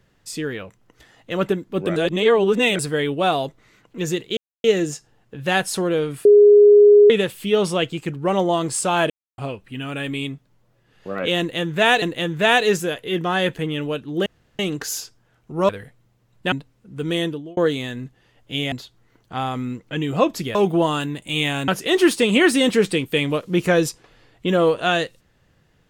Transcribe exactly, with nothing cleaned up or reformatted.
cereal. And what the what right. the mayoral names very well is it is that sort of that feels like you could run alongside Hope. You know what I mean? Right. And and that and, and that is, uh, in my opinion, what links together. Now, The Mandalorian and um, A New Hope together. Rogue One, and what's interesting. Here's the interesting thing, because you know, uh,